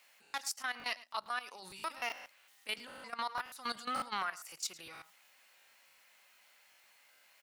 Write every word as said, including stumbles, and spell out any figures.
Kaç tane aday oluyor ve belli oylamalar sonucunda bunlar seçiliyor.